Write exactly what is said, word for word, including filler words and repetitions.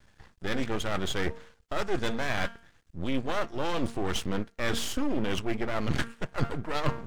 Then he goes on to say, other than that, we want law enforcement as soon as we get on the, on the ground